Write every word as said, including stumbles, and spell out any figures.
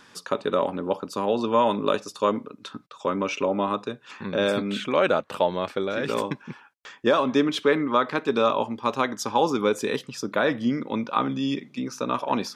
dass Katja da auch eine Woche zu Hause war und ein leichtes Träum- Träumerschlauma hatte. Ähm, Schleudertrauma vielleicht. Genau. Ja, und dementsprechend war Katja da auch ein paar Tage zu Hause, weil es ihr echt nicht so geil ging und Amelie ging es danach auch nicht so